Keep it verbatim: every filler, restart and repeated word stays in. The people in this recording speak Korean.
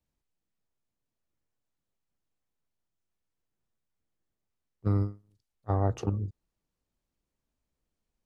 음, 아, 좀